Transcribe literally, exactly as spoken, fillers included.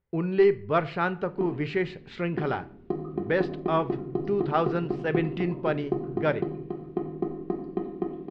उनले वर्षान्तको विशेष श्रृङ्खला best of two thousand seventeen पनि गरे।